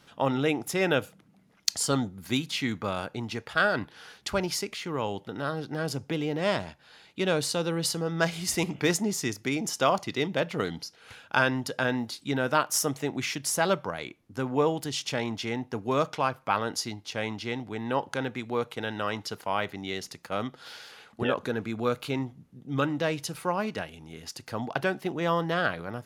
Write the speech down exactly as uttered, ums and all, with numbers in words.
on LinkedIn of some VTuber in Japan, twenty-six-year-old that now, now is a billionaire. You know, so there are some amazing businesses being started in bedrooms. And, and you know, that's something we should celebrate. The world is changing. The work-life balance is changing. We're not going to be working a nine to five in years to come. We're yep. not going to be working Monday to Friday in years to come. I don't think we are now. And I